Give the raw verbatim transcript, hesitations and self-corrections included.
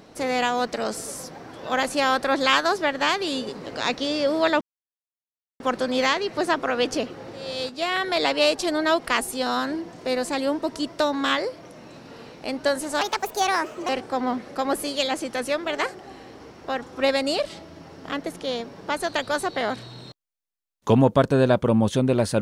Acceder a otros, ahora sí a otros lados, ¿verdad? Y aquí hubo la oportunidad y pues aproveché. Eh, ya me la había hecho en una ocasión, pero salió un poquito mal. Entonces ahorita pues quiero ver cómo, cómo sigue la situación, ¿verdad? Por prevenir antes que pase otra cosa peor. Como parte de la promoción de la salud